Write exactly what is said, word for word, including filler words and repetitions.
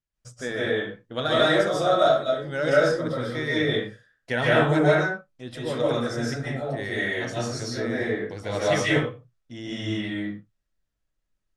Este, igual la Igual la vez pasada, la, la primera primera vez vez que me me pareció pareció que, que que era era muy muy buena. buena. Y de hecho, De hecho, cuando cuando la terminé terminé sentí sentí como como que que una una sensación sensación de, de, pues, de pues, de vacío. vacío. Y Y